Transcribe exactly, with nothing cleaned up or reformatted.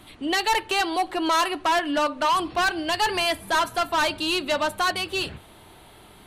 नगर के मुख्य मार्ग पर लॉकडाउन पर नगर में साफ सफाई की व्यवस्था देखी।